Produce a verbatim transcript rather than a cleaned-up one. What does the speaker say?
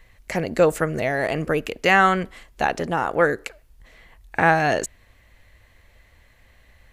kind of go from there and break it down. That did not work. Uh,